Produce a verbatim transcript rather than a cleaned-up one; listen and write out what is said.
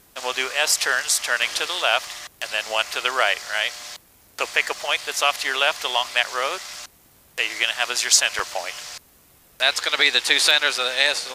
And we'll do S turns, turning to the left, and then one to the right, right? So pick a point that's off to your left along that road that you're going to have as your center point. That's going to be the two centers of the S